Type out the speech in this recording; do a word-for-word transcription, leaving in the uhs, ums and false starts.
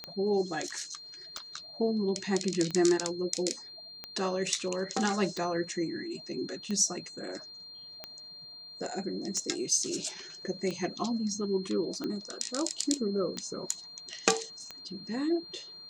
whole like whole little package of them at a local dollar store. Not like Dollar Tree or anything, but just like the the other ones that you see. But they had all these little jewels, and I thought, how cute are those? So do that.